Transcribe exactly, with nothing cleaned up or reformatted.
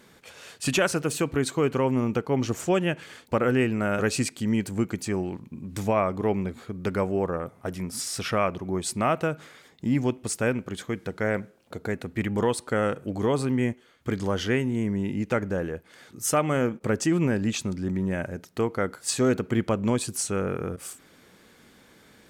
Сейчас это все происходит ровно на таком же фоне. Параллельно российский МИД выкатил два огромных договора, один с США, другой с НАТО, и вот постоянно происходит такая какая-то переброска угрозами, предложениями и так далее. Самое противное лично для меня – это то, как все это преподносится в